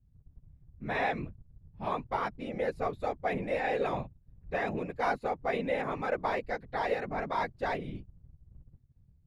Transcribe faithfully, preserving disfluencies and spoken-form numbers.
Ma'am हम पाती में सबसे पहने अयलहुँ तैं हुनका से पहिने हमर बाइकक टायर भरबाक चाही।